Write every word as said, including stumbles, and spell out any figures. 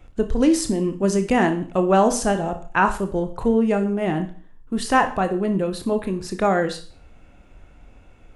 The policeman was again a well-set-up, affable, cool young man who sat by the window smoking cigars.